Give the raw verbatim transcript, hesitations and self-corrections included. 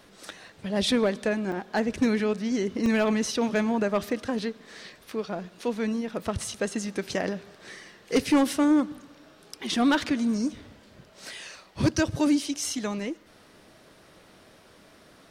Voilà, Joe Walton avec nous aujourd'hui et nous le remercions vraiment d'avoir fait le trajet pour, pour venir participer à ces Utopiales. Et puis enfin, Jean-Marc Ligny, auteur prolifique s'il en est,